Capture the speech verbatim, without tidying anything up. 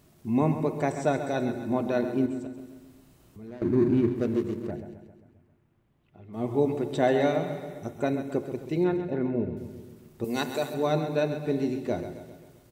memperkasakan modal insan melalui pendidikan. Almarhum percaya akan kepentingan ilmu, pengetahuan dan pendidikan